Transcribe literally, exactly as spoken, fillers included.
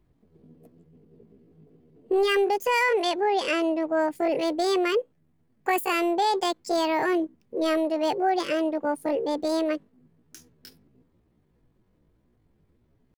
Nyamdu to on ɓe ɓuri andugo fulɓe be man? Kosam be dakkere on nyamdu ɓe ɓuri andugo fulɓe be man.